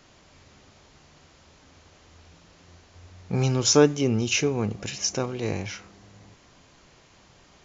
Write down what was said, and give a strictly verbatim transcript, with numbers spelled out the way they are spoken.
минус один ничего не представляешь